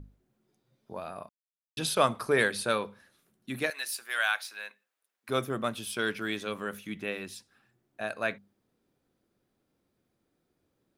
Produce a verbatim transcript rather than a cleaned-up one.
Wow. Just so I'm clear, so you get in this severe accident, go through a bunch of surgeries over a few days, at like